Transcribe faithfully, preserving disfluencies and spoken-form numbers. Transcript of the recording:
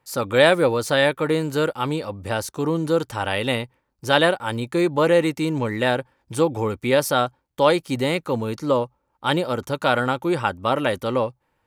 सगळ्या वेवसाया कडेन जर आमी अभ्यास करून जर थारायलें जाल्यार आनीकय बरे रितीन म्हणल्यार जो घोळपी आसा तोय कितेंय कमयतलो आनी अर्थकारणाकूय हातभार लायतलो